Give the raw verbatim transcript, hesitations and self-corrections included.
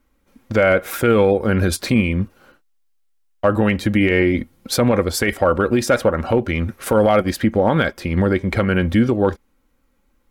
that Phil and his team are going to be a somewhat of a safe harbor. At least that's what I'm hoping for a lot of these people on that team, where they can come in and do the work